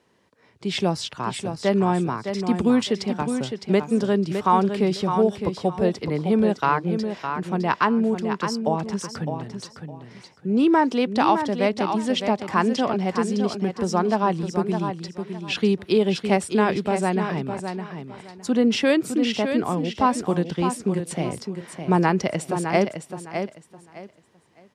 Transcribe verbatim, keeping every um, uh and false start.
Die Schlossstraße, die Schlossstraße, der Neumarkt, der Neumarkt, die Brühlsche Terrasse, mittendrin die Frauenkirche hoch bekuppelt, in den Himmel ragend und von der Anmutung des Ortes kündend. Niemand lebte auf der Welt, der diese Stadt kannte und hätte sie nicht mit besonderer Liebe geliebt, schrieb Erich Kästner über seine Heimat. Zu den schönsten Städten Europas wurde Dresden gezählt. Man nannte es das Elb